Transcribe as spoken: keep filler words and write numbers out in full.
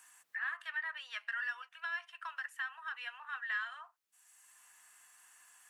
Ah, qué maravilla, pero la última vez que conversamos habíamos hablado